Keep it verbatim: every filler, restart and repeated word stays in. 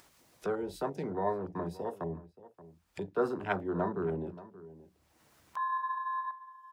There is something wrong with my cell phone. It doesn't have your number in it.